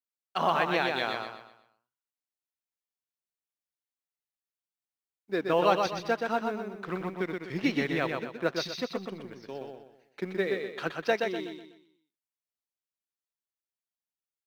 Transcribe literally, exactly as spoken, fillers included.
어 아니야, 아니야. 근데 너가 짐작하는 그런 것들은 되게 예리하거든? 나 진짜 깜짝 놀랐어. 근데 갑자기